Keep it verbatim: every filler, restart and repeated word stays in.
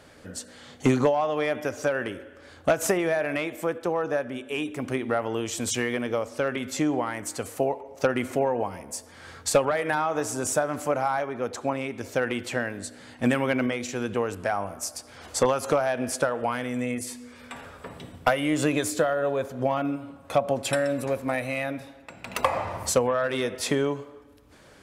You could go all the way up to thirty. Let's say you had an eight foot door, that'd be eight complete revolutions, so you're going to go thirty-two winds to four, thirty-four winds. So right now this is a seven foot high, we go twenty-eight to thirty turns, and then we're going to make sure the door is balanced. So let's go ahead and start winding these. I usually get started with one couple turns with my hand, so we're already at two.